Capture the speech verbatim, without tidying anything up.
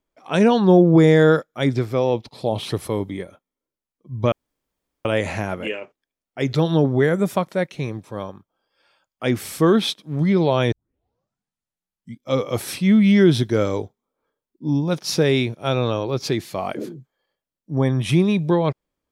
I don't know where I developed claustrophobia, but, but I have it. Yeah. I don't know where the fuck that came from. I first realized a, a few years ago, let's say, I don't know, let's say five, when Jeannie brought